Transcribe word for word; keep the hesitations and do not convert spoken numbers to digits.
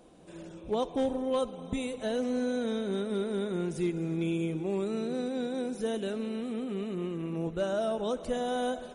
وقل رب أنزلني منزلا مباركا